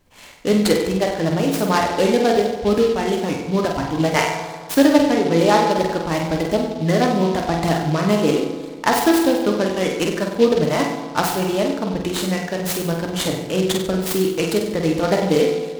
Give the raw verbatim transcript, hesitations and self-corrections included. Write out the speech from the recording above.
இன்று திங்கட்கிழமை சுமார் எழுபது பொது பள்ளிகள் மூடப்பட்டுள்ளன. சிறுவர்கள் விளையாடுவதற்கு பயன்படுத்தும் நிறம் மூட்டப்பட்ட மணலில் அஸ்பெஸ்டஸ் துகள்கள் இருக்கக்கூடும் என Australian competition and consumer commission A triple C எச்சரித்ததை தொடர்ந்து